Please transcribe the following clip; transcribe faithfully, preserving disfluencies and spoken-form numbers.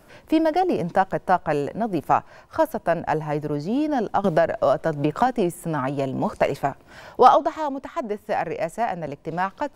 في مجال إنتاج الطاقة النظيفة خاصة الهيدروجين الأخضر والتطبيقات الصناعية المختلفة. وأوضح متحدث الرئاسة أن الاجتماع قد